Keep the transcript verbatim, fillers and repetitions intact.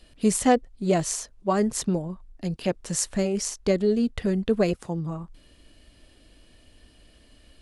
He said yes once more and kept his face steadily turned away from her.